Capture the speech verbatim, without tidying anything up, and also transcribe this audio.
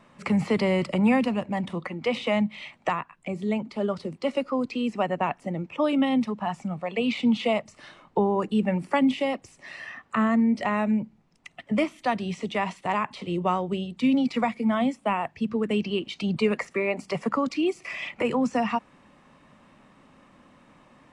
It's considered a neurodevelopmental condition that is linked to a lot of difficulties, whether that's in employment or personal relationships or even friendships. And um, this study suggests that actually, while we do need to recognise that people with A D H D do experience difficulties, they also have